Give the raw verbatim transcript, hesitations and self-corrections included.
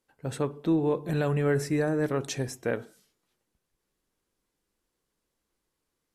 Los obtuvo en la Universidad de Rochester.